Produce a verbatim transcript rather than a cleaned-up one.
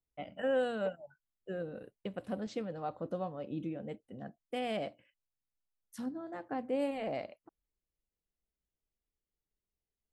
ねうん。うん。やっぱ楽しむのは言葉もいるよねってなって、その中で、